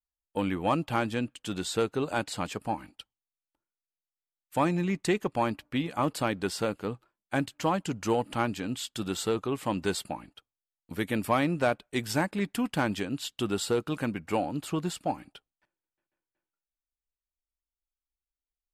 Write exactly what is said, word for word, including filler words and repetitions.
only one tangent to the circle at such a point. Finally, take a point P outside the circle and try to draw tangents to the circle from this point. We can find that exactly two tangents to the circle can be drawn through this point.